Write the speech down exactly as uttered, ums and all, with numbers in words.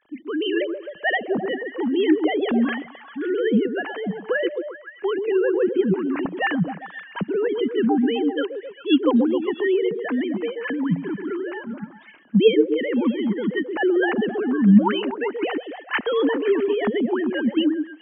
disponible para que usted comience a llamar. No lo deje para después, porque luego el tiempo no alcanza. Aproveche este momento y comuníquese directamente a nuestro programa. Bien, queremos entonces saludar de forma muy especial a todos aquellos que ya se encuentran sin